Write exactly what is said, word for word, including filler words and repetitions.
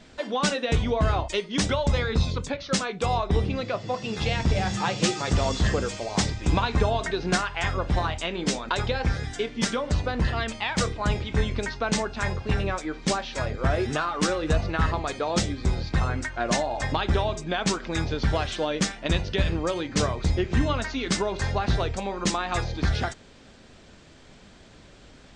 I wanted that U R L. If you go there, it's just a picture of my dog looking like a fucking jackass. I hate my dog's Twitter philosophy. My dog does not at-reply anyone. I guess if you don't spend time at-replying people, you can spend more time cleaning out your fleshlight, right? Not really. That's not how my dog uses his time at all. My dog never cleans his fleshlight, and it's getting really gross. If you want to see a gross fleshlight, come over to my house, just check